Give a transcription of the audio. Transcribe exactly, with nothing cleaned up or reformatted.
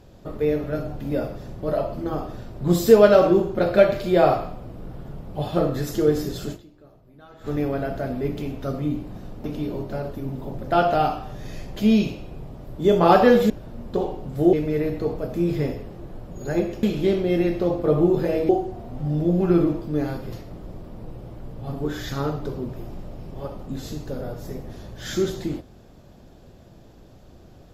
पैर रख दिया और अपना गुस्से वाला रूप प्रकट किया और जिसकी वजह से सृष्टि का विनाश होने वाला था। लेकिन तभी की अवतार थी, उनको पता था कि ये महादेव जी तो वो मेरे तो पति है, राइट, ये मेरे तो प्रभु है। वो मूल रूप में आ गए और वो शांत हो गई और इसी तरह से सृष्टि